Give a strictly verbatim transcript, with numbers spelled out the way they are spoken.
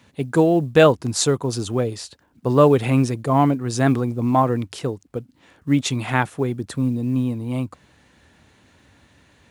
A gold belt encircles his waist. Below it hangs a garment resembling the modern kilt, but reaching halfway between the knee and the ankle.